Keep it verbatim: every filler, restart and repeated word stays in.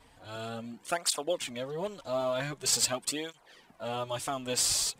Um, thanks for watching, everyone. Uh, I hope this has helped you. Um, I found this